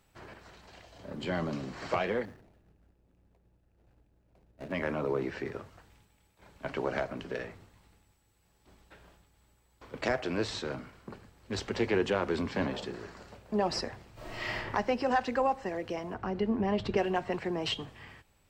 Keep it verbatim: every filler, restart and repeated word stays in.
A German fighter. I think I know the way you feel after what happened today. But, Captain, this, uh, this particular job isn't finished, is it? No, sir. I think you'll have to go up there again. I didn't manage to get enough information.